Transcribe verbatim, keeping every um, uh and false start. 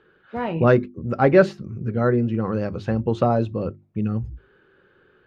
Right. Like, I guess the Guardians, you don't really have a sample size, but, you know,